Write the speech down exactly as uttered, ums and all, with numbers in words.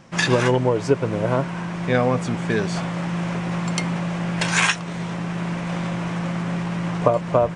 You want a little more zip in there, huh? Yeah, I want some fizz. Pop, pop.